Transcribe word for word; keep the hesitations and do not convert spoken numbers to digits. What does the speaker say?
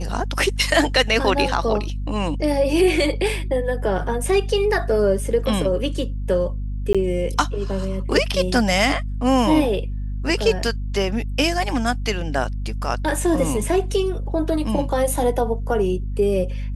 がとか言って、なんかね、あ、掘りなんか、葉掘り。うん。いや、いえなんか、あ、最近だと、それこそ、うん。ウィキッドっていうあ、映画がやっウィキッドてて、ね。うん。はい。ウなんか、ィキッドってみ映画にもなってるんだっていうか、あ、そうですね。うん。最近、本当に公うん。開されたばっかりで、